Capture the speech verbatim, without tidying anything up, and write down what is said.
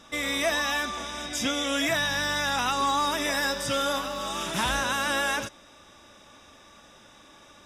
توی هوای تو